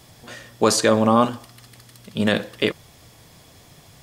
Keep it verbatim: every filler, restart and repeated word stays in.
what's going on. You know, it